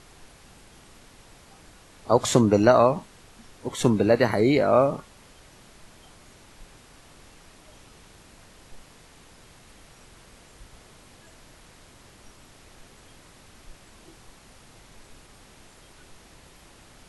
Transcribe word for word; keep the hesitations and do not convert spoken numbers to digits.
اقسم بالله اه اقسم بالله دي حقيقة اه